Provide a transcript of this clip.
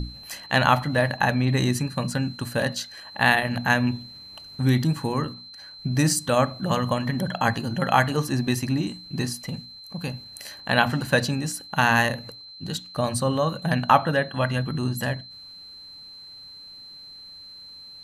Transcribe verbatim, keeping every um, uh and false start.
And after that I made a async function to fetch, and I'm waiting for this dot dollar content dot article. Dot articles is basically this thing, okay. And after the fetching this, I just console log, and after that what you have to do is that